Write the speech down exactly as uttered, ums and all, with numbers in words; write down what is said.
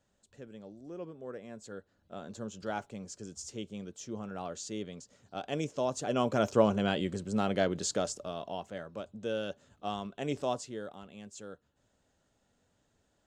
It's pivoting a little bit more to answer uh, in terms of DraftKings because it's taking the two hundred dollars savings. Uh, any thoughts? I know I'm kind of throwing him at you because he's not a guy we discussed uh, off air, but the um, any thoughts here on Answer?